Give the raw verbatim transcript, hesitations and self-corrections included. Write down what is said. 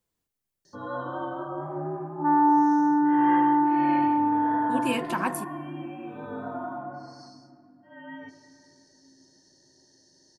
蝴蝶眨紧。